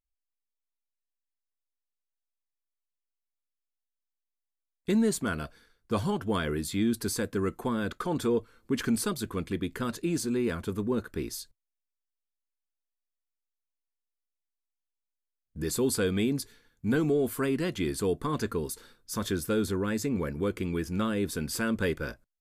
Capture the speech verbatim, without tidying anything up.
In this manner, the hot wire is used to set the required contour, which can subsequently be cut easily out of the workpiece. This also means no more frayed edges or particles, such as those arising when working with knives and sandpaper.